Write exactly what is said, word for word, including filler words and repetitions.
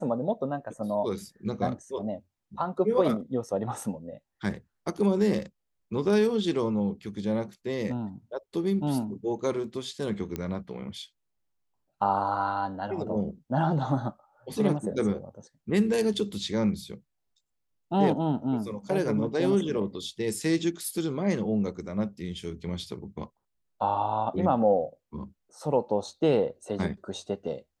ですもんね。もっとなんかその、そうです。なんか、なんですかね、パンクっぽい要素ありますもんね。はい。あくまで野田洋次郎の曲じゃなくて、うん、ラッドウィンプスのボーカルとしての曲だなと思いました。うん、ああ、なるほど。なるほど。おそらく多分、年代がちょっと違うんですよ。で、うんうんうん、その彼が野田洋次郎として成熟する前の音楽だなっていう印象を受けました、僕は。ああ、今もソロとして成熟してて、はい